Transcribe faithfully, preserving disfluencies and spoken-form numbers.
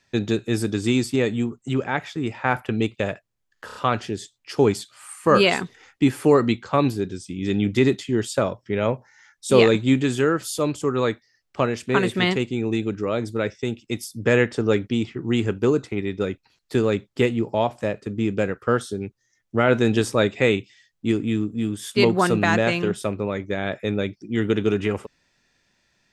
is a disease, yeah, you you actually have to make that conscious choice first yeah. before it becomes a disease, and you did it to yourself, you know. So yeah. like you deserve some sort of like punishment, punishment if you're taking illegal drugs, but I think it's better to like be rehabilitated, like to like get you off that to be a better person, rather than just like, hey, you you you smoke some meth thing. or something like that, and like you're going to go to jail for